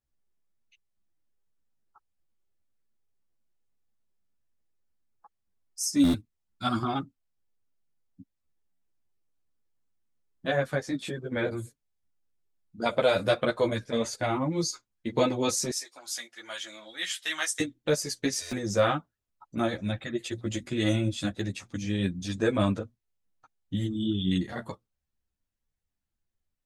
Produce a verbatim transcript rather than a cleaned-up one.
Sim. Aham. É, faz sentido mesmo. Dá para dá para cometer os calmos, e quando você se concentra imaginando o lixo, tem mais tempo para se especializar na, naquele tipo de cliente, naquele tipo de, de demanda. E, aco-